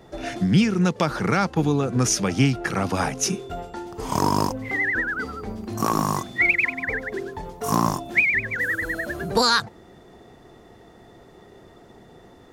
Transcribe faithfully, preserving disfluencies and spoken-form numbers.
мирно похрапывала на своей кровати. Ба!